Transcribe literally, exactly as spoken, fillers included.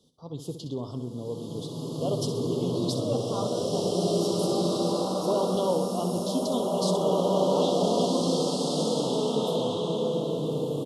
probably fifty to one hundred milliliters. That'll typically be used for a powder. Well, no, um, the ketone ester, I only